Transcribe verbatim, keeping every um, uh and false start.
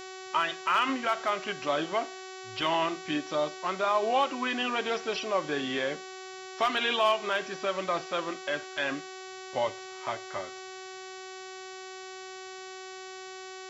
I am your country driver, John Peters, on the award-winning radio station of the year, Family Love ninety-seven point seven F M, Port Harcourt.